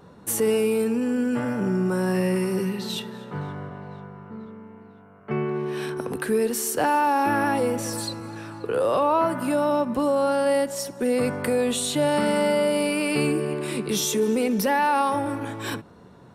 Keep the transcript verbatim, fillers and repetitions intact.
Saying much, I'm criticized, but all your bullets ricochet. You shoot me down,